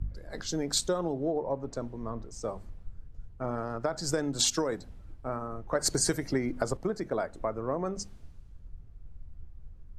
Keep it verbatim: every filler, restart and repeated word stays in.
actually an external wall of the Temple Mount itself. Uh, that is then destroyed, uh, quite specifically as a political act by the Romans.